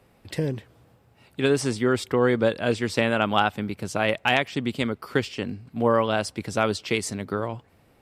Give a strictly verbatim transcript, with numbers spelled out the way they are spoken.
attend. You know, this is your story, but as you're saying that, I'm laughing because I, I actually became a Christian, more or less, because I was chasing a girl.